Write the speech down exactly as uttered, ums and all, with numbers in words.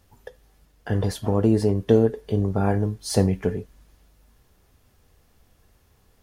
And his body is interred in Warnham Cemetery.